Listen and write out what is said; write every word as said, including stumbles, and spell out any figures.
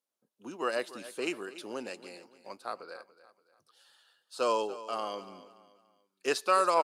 we were actually favored to win that game on top of that. So um, it started off